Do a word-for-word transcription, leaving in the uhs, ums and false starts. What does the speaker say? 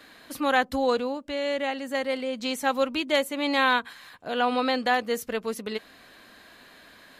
moratoriu pe realizarea legii. S-a vorbit de asemenea la un moment dat despre posibilitatea